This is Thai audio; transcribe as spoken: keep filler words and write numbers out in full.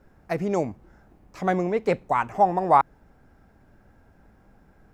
ไอพี่หนุ่มทำไมมึงไม่เก็บกวาดห้องบ้างวะ